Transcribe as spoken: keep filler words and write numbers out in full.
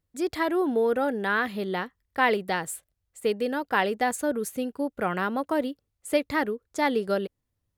ଆଜିଠାରୁ ମୋର ନାଁ ହେଲା କାଳିଦାସ୍, ସେଦିନ କାଳିଦାସ ଋଷିଙ୍କୁ ପ୍ରଣାମ କରି ସେଠାରୁ ଚାଲିଗଲେ ।